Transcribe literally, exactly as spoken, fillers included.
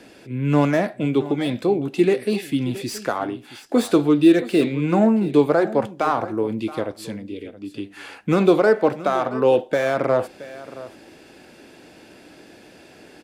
non è un documento utile ai fini fiscali. Questo vuol dire che non dovrai portarlo in dichiarazione di redditi, non dovrai portarlo per